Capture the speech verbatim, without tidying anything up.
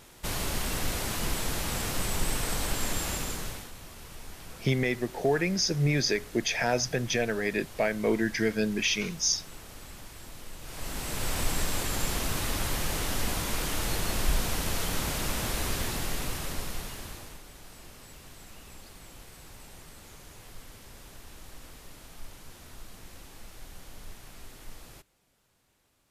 He made recordings of music which has been generated by motor-driven machines.